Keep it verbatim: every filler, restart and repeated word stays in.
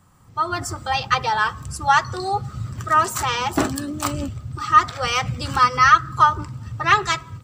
Power supply adalah suatu proses hardware di mana perangkat